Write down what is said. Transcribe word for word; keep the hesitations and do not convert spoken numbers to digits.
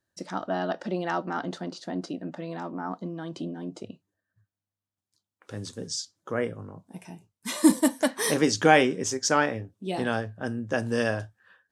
out there, like putting an album out in twenty twenty than putting an album out in nineteen ninety? Depends if it's great or not. Okay. If it's great, it's exciting. Yeah. You know, and then the